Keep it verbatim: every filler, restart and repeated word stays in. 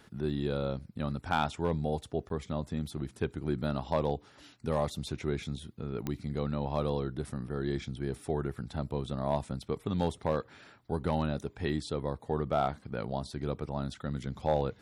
the uh, you know in the past we're a multiple personnel team, so we've typically been a huddle. There are some situations that we can go no huddle or different variations. We have four different tempos in our offense, but for the most part, we're going at the pace of our quarterback that wants to get up at the line of scrimmage and call it.